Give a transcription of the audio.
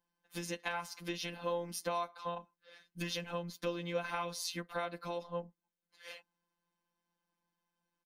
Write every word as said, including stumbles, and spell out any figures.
Visit ask vision homes dot com. Vision Homes, building you a house you're proud to call home.